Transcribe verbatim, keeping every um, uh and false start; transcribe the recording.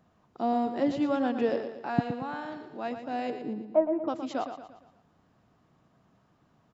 Um, S G one hundred. I want Wi-Fi in every coffee shop.